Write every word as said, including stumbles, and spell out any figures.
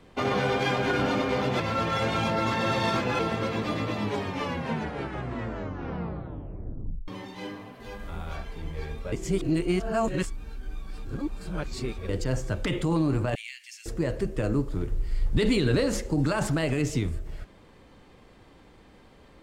Aceasta pe tonuri variate, să spui atâtea lucruri. De pildă, vezi, cu glas mai agresiv.